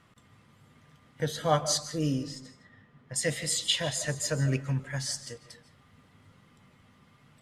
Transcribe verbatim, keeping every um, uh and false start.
His heart squeezed, as if his chest had suddenly compressed it.